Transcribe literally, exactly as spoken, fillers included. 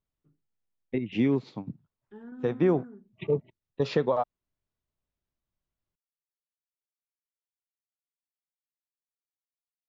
Gilson, você viu? Ah, Você chegou a...